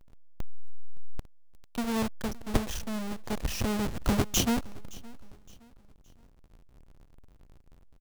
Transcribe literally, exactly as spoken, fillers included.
Яркость большую, так шире включи.